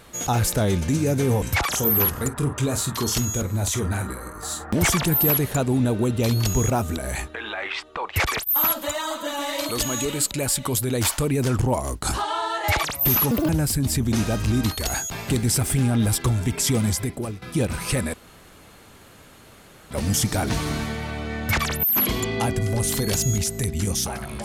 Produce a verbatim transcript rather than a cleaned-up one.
Hasta el día de hoy, son los retroclásicos internacionales. Música que ha dejado una huella imborrable en la historia de... Los mayores clásicos de la historia del rock, que con la sensibilidad lírica, que desafían las convicciones de cualquier género musical. Atmósferas misteriosas.